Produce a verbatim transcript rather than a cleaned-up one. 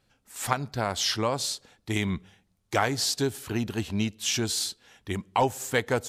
Fantas Schloss, dem Geiste Friedrich Nietzsches, dem Aufwecker